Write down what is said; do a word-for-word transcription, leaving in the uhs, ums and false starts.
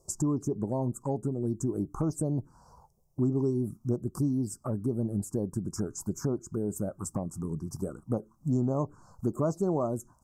Stewardship belongs ultimately to a person. We believe that the keys are given instead to the church. The church bears that responsibility together. But, you know, the question was,